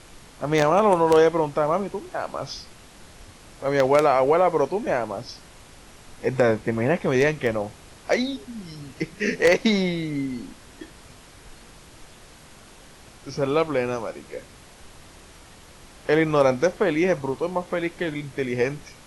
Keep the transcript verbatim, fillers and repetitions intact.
A mi mamá no, no lo voy a preguntar, mami, ¿tú me amas? A mi abuela, abuela, pero tú me amas. ¿Te imaginas que me digan que no? ¡Ay! ¡Ey! Esa es la plena, marica. El ignorante es feliz, el bruto es más feliz que el inteligente.